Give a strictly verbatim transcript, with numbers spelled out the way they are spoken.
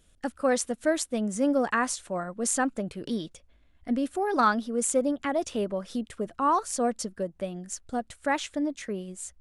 Of course, the first thing Zingle asked for was something to eat, and before long he was sitting at a table heaped with all sorts of good things plucked fresh from the trees.